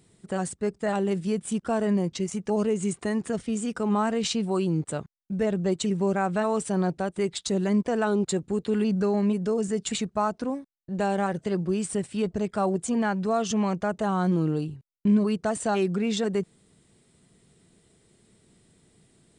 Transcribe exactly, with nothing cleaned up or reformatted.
aspecte ale vieții care necesită o rezistență fizică mare și voință. Berbecii vor avea o sănătate excelentă la începutul lui două mii douăzeci și patru, dar ar trebui să fie precauți în a doua jumătate a anului. Nu uita să ai grijă de